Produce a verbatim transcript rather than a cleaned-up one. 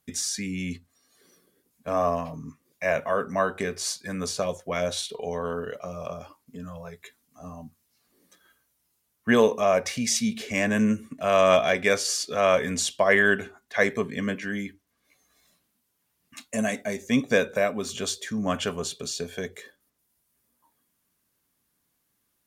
see um, at art markets in the Southwest, or, uh, you know, like um, real uh, T C Cannon, uh, I guess, uh, inspired type of imagery. And I, I think that that was just too much of a specific